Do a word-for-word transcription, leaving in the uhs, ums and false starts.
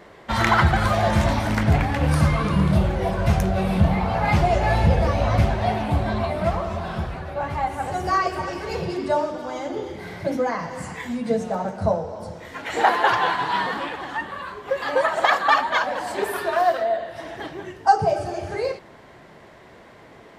Congrats, you just got a cold. She said it. Okay, so the three